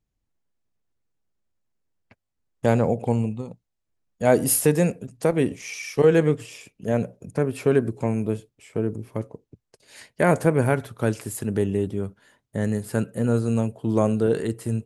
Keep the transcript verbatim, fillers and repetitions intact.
Yani o konuda ya istediğin tabii şöyle bir yani tabii şöyle bir konuda şöyle bir fark var. Ya tabii her tür kalitesini belli ediyor. Yani sen en azından kullandığı etin